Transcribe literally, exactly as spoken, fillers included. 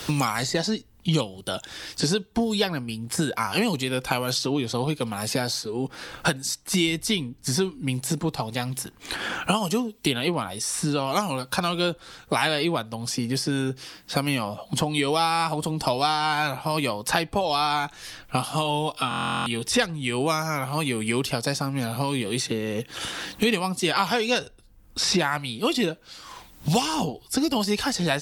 马来西亚是有的，只是不一样的名字啊。因为我觉得台湾食物有时候会跟马来西亚食物很接近，只是名字不同这样子。然后我就点了一碗来试哦，然后我看到一个来了一碗东西，就是上面有红葱油啊、红葱头啊，然后有菜脯啊，然后啊、呃、有酱油啊，然后有油条在上面，然后有一些有点忘记了啊，还有一个虾米。我觉得哇哦，这个东西看起来